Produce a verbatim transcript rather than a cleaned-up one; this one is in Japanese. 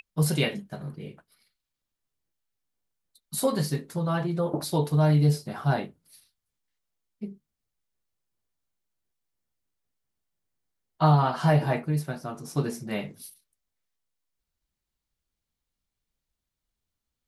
オーストリアに行ったので、そうですね、隣の、そう、隣ですね、はい。えああ、はいはい、クリスマスの後、そうですね。